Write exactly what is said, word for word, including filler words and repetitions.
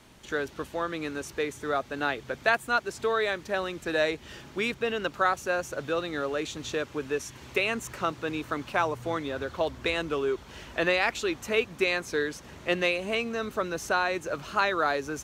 is performing in this space throughout the night. But that's not the story I'm telling today. We've been in the process of building a relationship with this dance company from California. They're called Bandaloop, and they actually take dancers and they hang them from the sides of high-rises